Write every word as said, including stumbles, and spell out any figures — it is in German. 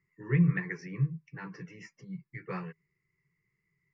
Ring Magazine nannte dies die über